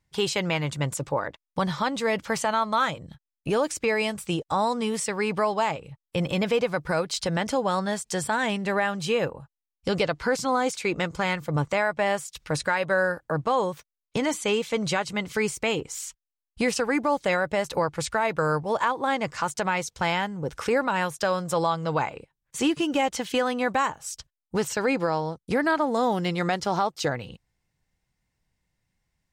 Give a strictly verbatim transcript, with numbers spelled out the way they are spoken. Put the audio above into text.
Vacation management support, one hundred percent online. You'll experience the all-new Cerebral Way, an innovative approach to mental wellness designed around you. You'll get a personalized treatment plan from a therapist, prescriber, or both in a safe and judgment-free space. Your Cerebral therapist or prescriber will outline a customized plan with clear milestones along the way, so you can get to feeling your best. With Cerebral, you're not alone in your mental health journey.